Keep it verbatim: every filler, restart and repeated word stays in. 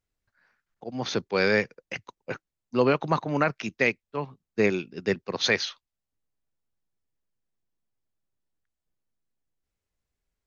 ¿Cómo se puede? es- es- lo veo como más como un arquitecto del, del proceso.